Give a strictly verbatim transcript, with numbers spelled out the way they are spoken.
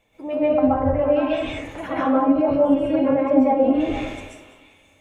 तुम्हें बात करेंगे हमारे लिए होली भी मनाई जाएगी।